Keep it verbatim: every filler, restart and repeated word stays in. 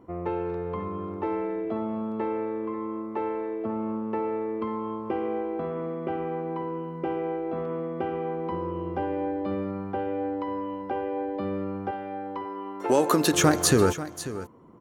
Welcome to Track Tour.